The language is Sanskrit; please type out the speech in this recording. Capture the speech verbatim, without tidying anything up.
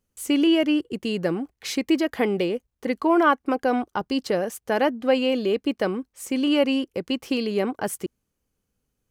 सिलियरी इतीदं क्षितिजखण्डे त्रिकोणात्मकम् अपि च स्तरद्वये लेपितं सिलियरी एपिथीलियम् अस्ति।